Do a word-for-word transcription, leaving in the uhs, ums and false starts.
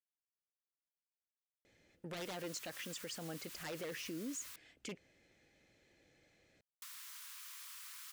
write out instructions for someone to tie their shoes, to